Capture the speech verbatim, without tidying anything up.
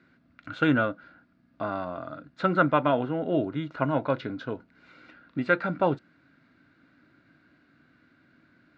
所以呢，啊、呃，称赞爸爸，我说哦，你头脑够清楚，你在看报纸。